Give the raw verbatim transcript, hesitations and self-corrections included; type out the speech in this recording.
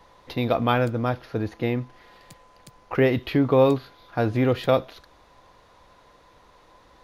team got man of the match for this game. Created two goals, has zero shots.